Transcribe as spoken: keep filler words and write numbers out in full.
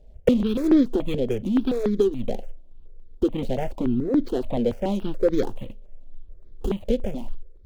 El verano está lleno de vida y de vida. Te cruzarás con muchas cuando salgas de viaje. Respétalas.